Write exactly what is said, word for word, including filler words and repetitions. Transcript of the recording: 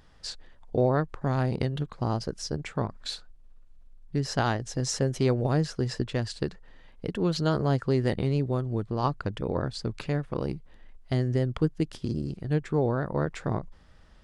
or pry into closets and trunks. Besides, as Cynthia wisely suggested, it was not likely that anyone would lock a door so carefully and then put the key in a drawer or a trunk.